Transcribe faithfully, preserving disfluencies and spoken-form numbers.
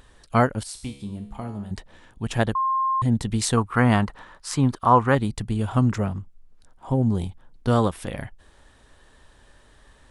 art of speaking in Parliament, which had him to be so grand, seemed already to be a humdrum, homely, dull affair.